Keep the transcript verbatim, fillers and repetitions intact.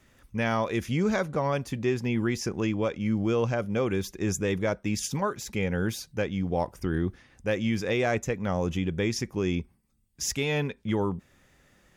Now, if you have gone to Disney recently, what you will have noticed is they've got these smart scanners that you walk through that use A I technology to basically scan your